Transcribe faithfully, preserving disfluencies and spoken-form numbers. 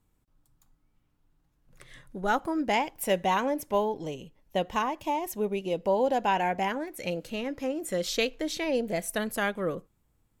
Welcome back to Balance Boldly, the podcast where we get bold about our balance and campaign to shake the shame that stunts our growth.